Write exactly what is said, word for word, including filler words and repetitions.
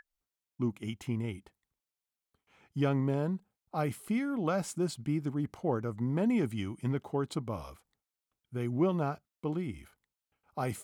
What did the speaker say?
Luke eighteen eight. Young men, I fear lest this be the report of many of you in the courts above. They will not believe. I